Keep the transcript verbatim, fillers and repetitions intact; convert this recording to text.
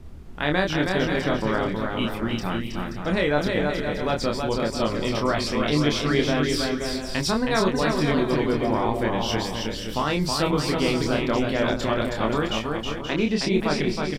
I imagine I it's going to pick up around E three time. But hey, that's okay. That's okay. It lets us look at some interesting industry events. And something I would like to do a little bit more often is just find some of the games that don't get a ton of coverage. I need to see if I can